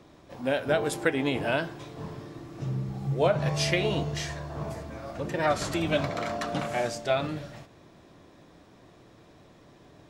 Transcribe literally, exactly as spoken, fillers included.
That, that was pretty neat, huh? What a change. Look at how Stephen has done